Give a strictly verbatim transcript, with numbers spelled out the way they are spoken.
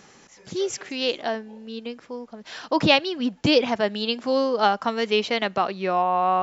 Please create a meaningful con~ okay I mean we did have a meaningful uh conversation about your